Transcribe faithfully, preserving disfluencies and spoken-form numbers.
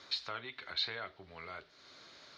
Històric a ser acumulat.